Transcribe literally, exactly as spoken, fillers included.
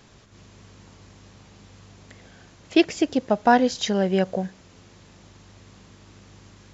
фиксики попались человеку